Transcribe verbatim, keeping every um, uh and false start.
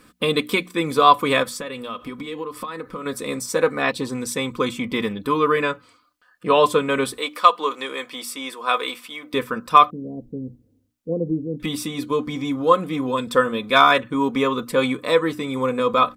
And to kick things off, we have setting up. You'll be able to find opponents and set up matches in the same place you did in the duel arena. You'll also notice a couple of new N P Cs will have a few different talking options. One of these N P Cs will be the one v one tournament guide, who will be able to tell you everything you want to know about